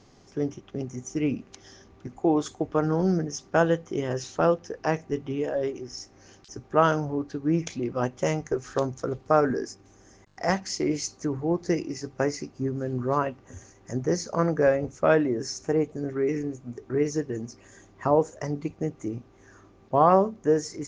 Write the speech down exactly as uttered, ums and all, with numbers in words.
twenty twenty-three, because Kopanong municipality has failed to act. The D A is supplying water weekly by tanker from Philippolis. Access to water is a basic human right, and this ongoing failures threaten residents' health and dignity. While this is